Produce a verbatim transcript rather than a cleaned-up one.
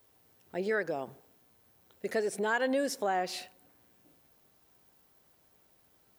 a year ago, because it's not a news flash.